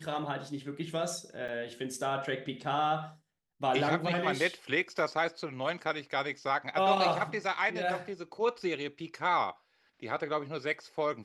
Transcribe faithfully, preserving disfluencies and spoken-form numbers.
Kram halte ich nicht wirklich was. Äh, ich finde Star Trek Picard war ich langweilig. Ich habe nicht mal Netflix, das heißt, zum Neuen kann ich gar nichts sagen. Ah, oh, doch, ich habe diese eine, ja. doch diese Kurzserie Picard. Die hatte, glaube ich, nur sechs Folgen.